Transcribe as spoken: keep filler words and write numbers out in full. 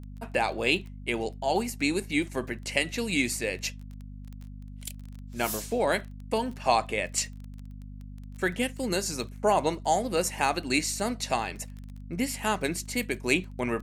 That way, it will always be with you for potential usage. Number four. Phone pocket. Forgetfulness is a problem all of us have at least sometimes. This happens typically when we're